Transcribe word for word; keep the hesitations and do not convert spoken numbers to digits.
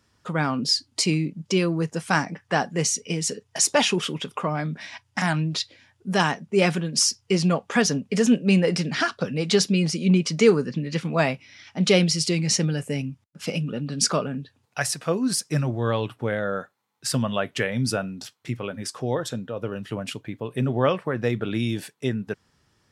grounds to deal with the fact that this is a special sort of crime and that the evidence is not present. It doesn't mean that it didn't happen. It just means that you need to deal with it in a different way. And James is doing a similar thing for England and Scotland. I suppose in a world where someone like James and people in his court and other influential people, in a world where they believe in the